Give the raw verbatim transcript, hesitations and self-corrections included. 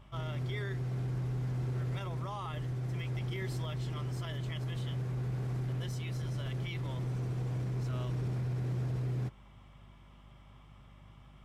uh, gear or metal rod to make the gear selection on the side of the transmission, and this uses a cable. So